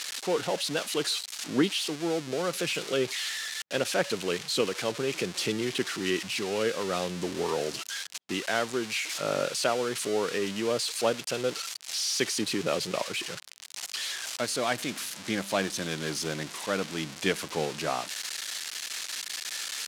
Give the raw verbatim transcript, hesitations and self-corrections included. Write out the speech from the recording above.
quote, helps Netflix reach the world more efficiently and effectively so the company continue to create joy around the world. The average uh, salary for a U S flight attendant, sixty-two thousand dollars a year. Uh, so I think being a flight attendant is an incredibly difficult job.